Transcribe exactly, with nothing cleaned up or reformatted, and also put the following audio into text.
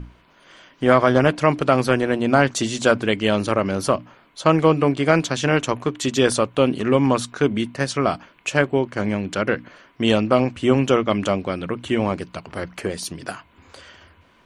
이와 관련해 트럼프 당선인은 이날 지지자들에게 연설하면서 선거운동 기간 자신을 적극 지지했었던 일론 머스크 미 테슬라 최고 경영자를 미 연방 비용절감 장관으로 기용하겠다고 발표했습니다.